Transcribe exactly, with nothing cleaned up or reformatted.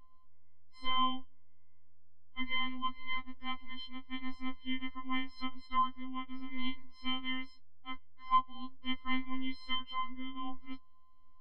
So, again, looking at the definition of fitness in a few different ways, so historically, what does it mean? So there's a couple different, when you search on Google, there's